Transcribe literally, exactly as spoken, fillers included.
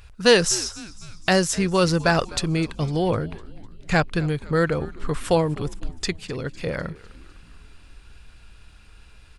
This, as he was about to meet a lord, Captain McMurdo performed with particular care.